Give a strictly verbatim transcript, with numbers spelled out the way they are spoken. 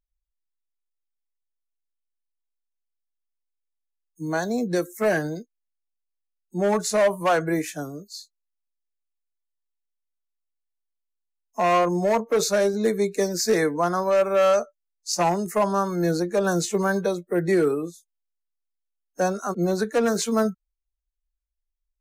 many different modes of vibrations, or more precisely we can say whenever uh, sound from a musical instrument is produced, then a musical instrument